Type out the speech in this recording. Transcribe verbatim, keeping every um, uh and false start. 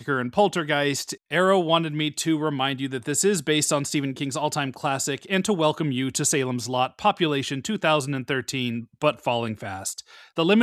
and Poltergeist, Arrow wanted me to remind you that this is based on Stephen King's all-time classic and to welcome you to Salem's Lot, population two thousand thirteen, but falling fast. The limited